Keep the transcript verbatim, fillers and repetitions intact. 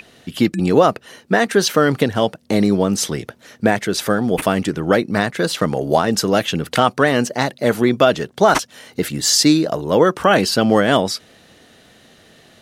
Keeping you up, Mattress Firm can help anyone sleep. Mattress Firm will find you the right mattress from a wide selection of top brands at every budget. Plus, if you see a lower price somewhere else,